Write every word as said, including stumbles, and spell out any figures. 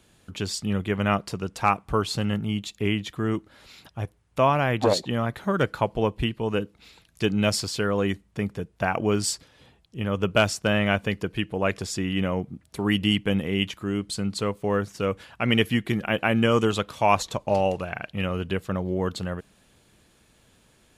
just, you know, given out to the top person in each age group. I thought I just, right. you know, I heard a couple of people that didn't necessarily think that that was, you know, the best thing. I think that people like to see, you know, three deep in age groups and so forth. So, I mean, if you can, I, I know there's a cost to all that, you know, the different awards and everything.